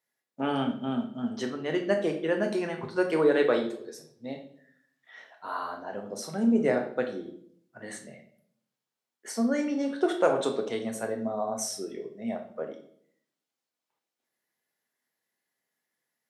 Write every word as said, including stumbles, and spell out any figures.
うんうんうん。自分でやりなきゃやらなきゃいけないことだけをやればいいってことですもんね。ああ、なるほど。その意味でやっぱり、あれですね。その意味でいくと負担もちょっと軽減されますよね、やっぱり。